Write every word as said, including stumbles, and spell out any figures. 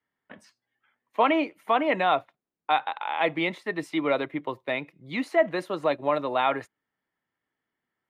Funny, funny enough, I, I'd be interested to see what other people think. You said this was like one of the loudest